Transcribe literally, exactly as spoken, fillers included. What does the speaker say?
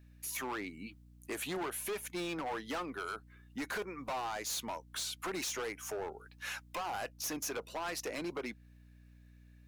three, if you were fifteen or younger, you couldn't buy smokes. Pretty straightforward. But since it applies to anybody